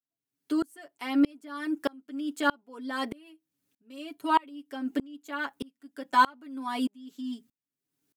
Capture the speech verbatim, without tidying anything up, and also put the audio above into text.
तुस Amazon company चा बोल्ला दे? में थुआढ़ी कंपनी चा इक कताब नोआई दी ही